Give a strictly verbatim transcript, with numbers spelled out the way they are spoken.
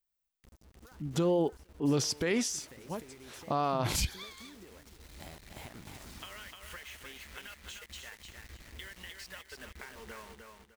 Dull the space? What? Uh.